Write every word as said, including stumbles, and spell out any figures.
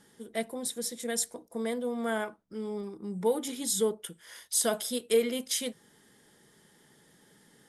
É como se você estivesse co- comendo uma, um, um bowl de risoto. Só que ele te